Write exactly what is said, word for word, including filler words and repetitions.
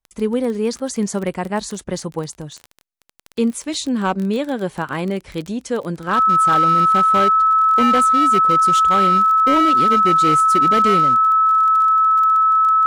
distribuir el riesgo sin sobrecargar sus presupuestos. Inzwischen haben mehrere Vereine Kredite und Ratenzahlungen verfolgt, um das Risiko zu streuen, ohne ihre Budgets zu überdehnen.